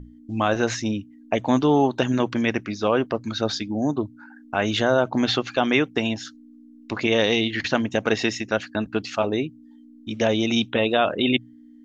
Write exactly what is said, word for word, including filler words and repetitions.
Mas assim, aí quando terminou o primeiro episódio para começar o segundo, aí já começou a ficar meio tenso, porque é justamente apareceu esse traficante que eu te falei, e daí ele pega, ele